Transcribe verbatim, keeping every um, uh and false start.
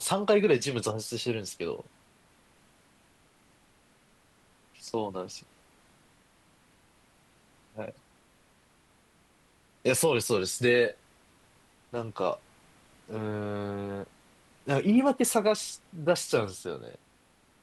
さんかいぐらいジム挫折してるんですけど、そうなんですよ。はい。いや、そうです、そうです。で、なんか、うーん、なんか言い訳探し出しちゃうんですよね。